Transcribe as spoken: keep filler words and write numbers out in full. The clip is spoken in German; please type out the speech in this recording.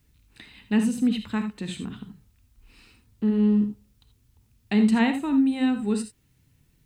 Lass es mich praktisch machen. Ein Teil von mir wusste